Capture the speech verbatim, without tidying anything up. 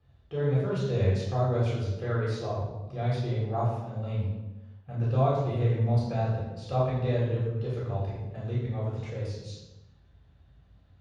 During the first days, progress was very slow, the ice being rough and lean, and the dogs behaving most badly, stopping dead at every difficulty, and leaping over the traces.